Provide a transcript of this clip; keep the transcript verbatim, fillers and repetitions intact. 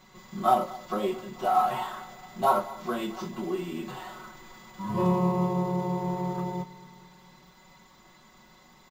Not afraid to die. Not afraid to bleed.